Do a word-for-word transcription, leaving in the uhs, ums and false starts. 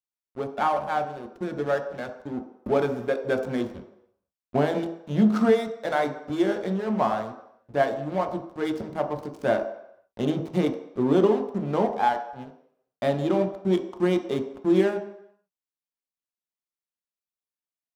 without having a clear direction as to what is the de- destination. When you create an idea in your mind that you want to create some type of success, and you take little to no action, and you don't create a clear